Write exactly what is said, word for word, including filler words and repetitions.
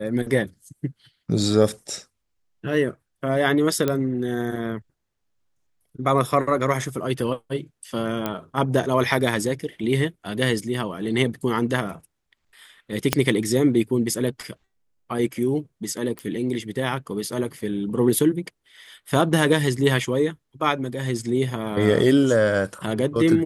مجال. بالظبط. ايوه، فيعني مثلا آه، بعد ما اتخرج هروح اشوف الاي تي اي، فابدا اول حاجه هذاكر ليها، اجهز ليها، لان هي بتكون عندها تكنيكال اكزام، بيكون بيسالك اي كيو، بيسالك في الانجليش بتاعك وبيسالك في البروبلم سولفينج. فابدا اجهز ليها شويه، وبعد ما اجهز هي ايه ليها التخصصات هقدم.